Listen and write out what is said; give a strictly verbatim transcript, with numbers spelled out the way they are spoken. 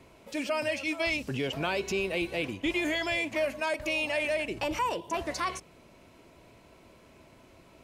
Tucson S U V for just nineteen thousand eight hundred eighty dollars. Did you hear me? Just nineteen thousand eight hundred eighty dollars. And hey, take your tax